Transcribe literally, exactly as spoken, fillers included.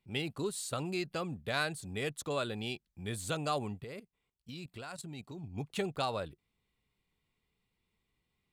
మీకు సంగీతం, డాన్స్ నేర్చుకోవాలని నిజంగా ఉంటే, ఈ క్లాసు మీకు ముఖ్యం కావాలి.